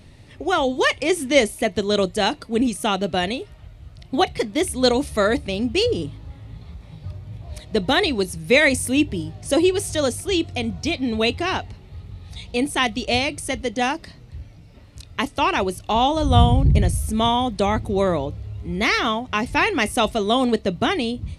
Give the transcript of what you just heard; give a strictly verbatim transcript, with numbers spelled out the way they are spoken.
"Well, what is this?" said the little duck when he saw the bunny. "What could this little fur thing be?" The bunny was very sleepy, so he was still asleep and didn't wake up. "Inside the egg," said the duck, "I thought I was all alone in a small, dark world. Now I find myself alone with the bunny,